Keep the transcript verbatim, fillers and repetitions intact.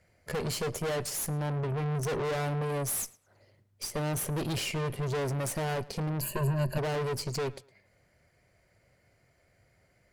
iş etiği açısından birbirimize uyar mıyız? İşte nasıl bir iş yürüteceğiz? Mesela kimin sözüne kadar geçecek?